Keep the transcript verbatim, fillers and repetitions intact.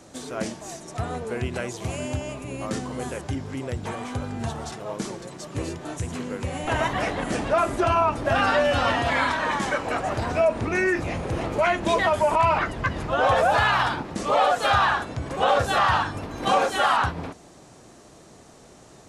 Sites, very nice view. I recommend that every Nigerian should at least once in a while come to this place. Thank you very much. Doctor! No, please! Why go for her? Bosa! Bosa! Bosa! Bosa!